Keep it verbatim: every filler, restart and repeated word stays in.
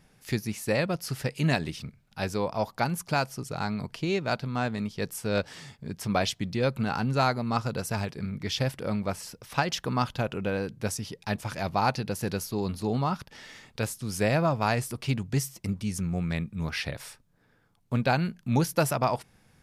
für sich selber zu verinnerlichen. Also auch ganz klar zu sagen, okay, warte mal, wenn ich jetzt äh, zum Beispiel Dirk eine Ansage mache, dass er halt im Geschäft irgendwas falsch gemacht hat oder dass ich einfach erwarte, dass er das so und so macht, dass du selber weißt, okay, du bist in diesem Moment nur Chef. Und dann muss das aber auch